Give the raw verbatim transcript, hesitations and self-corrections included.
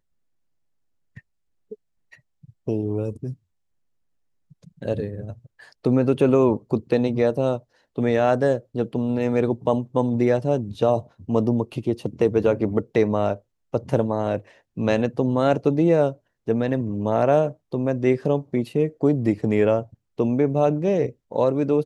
सही बात है। अरे यार, तुम्हें तो चलो कुत्ते ने किया था। तुम्हें याद है जब तुमने मेरे को पंप पंप दिया था, जा मधुमक्खी के छत्ते पे जाके बट्टे मार, पत्थर मार। मैंने तो मार तो दिया। जब मैंने मारा तो मैं देख रहा हूँ पीछे कोई दिख नहीं रहा। तुम भी भाग गए और भी दोस्त